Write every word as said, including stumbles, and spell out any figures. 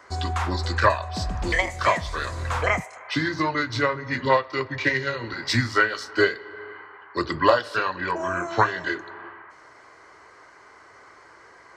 Was the cops. Was the cops family. Please don't let Johnny get locked up. He can't handle it. Jesus answered that. But the black family over here praying that